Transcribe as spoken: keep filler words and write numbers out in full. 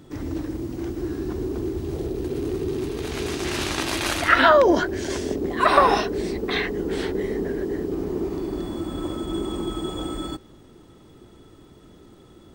Ow! Oh.